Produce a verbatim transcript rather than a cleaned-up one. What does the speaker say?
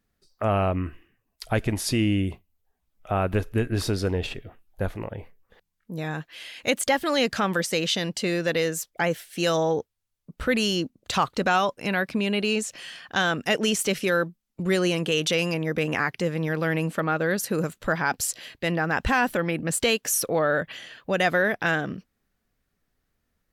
um, I can see uh, th- th- this is an issue, definitely. Yeah, it's definitely a conversation, too, that is, I feel, pretty talked about in our communities, um, at least if you're really engaging and you're being active and you're learning from others who have perhaps been down that path or made mistakes or whatever. Um,